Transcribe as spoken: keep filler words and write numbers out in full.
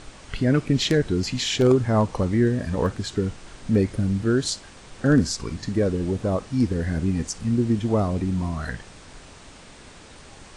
piano concertos, he showed how clavier and orchestra may converse earnestly together without either having its individuality marred.